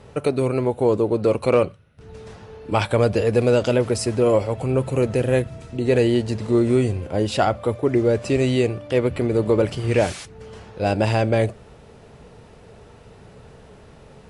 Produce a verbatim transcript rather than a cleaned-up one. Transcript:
marka duhurnimo kuwooda ugu door karoon maxkamadda ciidamada qalabka sida oo xukunno ku riday rag dhiganaya jidgooyooyin ay shacabka ku dhibaateynayeen qaybo ka mid ah gobolka Hiiraan laamaha